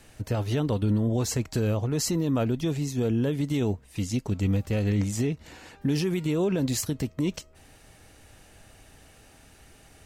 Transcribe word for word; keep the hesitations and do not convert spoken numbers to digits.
intervient dans de nombreux secteurs, le cinéma, l'audiovisuel, la vidéo, physique ou dématérialisée, le jeu vidéo, l'industrie technique,